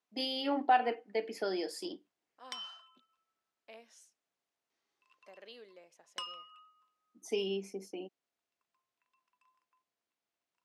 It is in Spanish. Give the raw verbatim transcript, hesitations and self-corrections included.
Vi un par de, de episodios, sí. Oh, es terrible esa serie. Sí, sí, sí.